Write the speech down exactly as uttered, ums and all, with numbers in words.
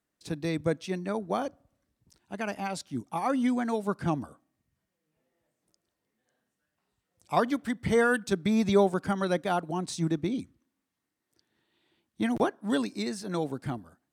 today. But you know what? I got to ask you, are you an overcomer? Are you prepared to be the overcomer that God wants you to be? You know, what really is an overcomer?